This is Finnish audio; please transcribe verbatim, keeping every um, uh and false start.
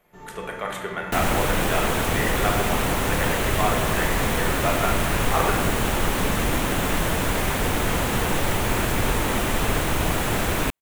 kaksituhattakaksikymmentä potentiaalisesti läpumassa tekenekin arvotteeksi kirjoittaa tämän